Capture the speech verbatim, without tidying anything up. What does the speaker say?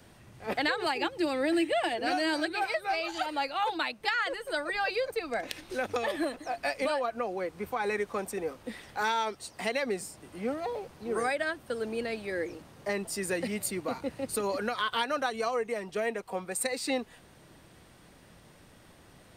And I'm like, I'm doing really good. And no, then I look no, at his no, page and I'm like, oh my God, this is a real YouTuber. No, uh, uh, you but, know what? No, wait, before I let you continue. Um, her name is Yuri? Yuri? Roida Philomena Yuri. And she's a YouTuber. So no, I, I know that you're already enjoying the conversation.